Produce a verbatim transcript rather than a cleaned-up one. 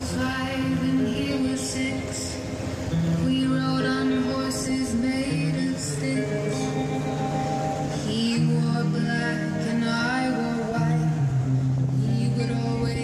Five and he was six. We rode on horses made of sticks. He wore black and I wore white. He would always